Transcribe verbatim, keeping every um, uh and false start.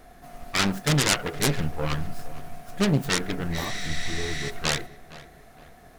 On standard application forms, students are given lots and fields with right.